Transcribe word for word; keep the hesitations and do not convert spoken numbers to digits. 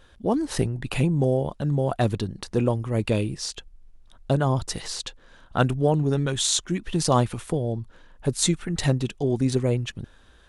One thing became more and more evident the longer I gazed. An artist, and one with a most scrupulous eye for form, had superintended all these arrangements.